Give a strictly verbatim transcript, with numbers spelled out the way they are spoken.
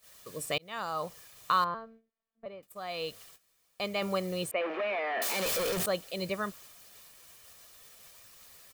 will say no. Um, but it's like, and then when we say where, and it, it's like in a different